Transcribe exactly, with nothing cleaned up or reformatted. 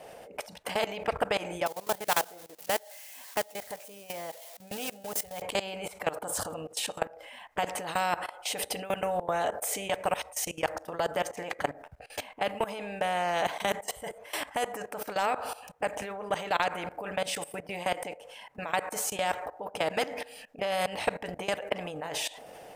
كتبتها لي بالقبيليه والله العظيم البنات. قالت لي قالت لي ملي موتنا كاين سكرت خدمت الشغل. قالت لها شفت نونو تسيق رحت سيقت ولا دارت لي قلب. المهم هاد هاد الطفله قالت لي والله العظيم كل ما نشوف فيديوهاتك مع التسياق وكامل نحب ندير الميناج.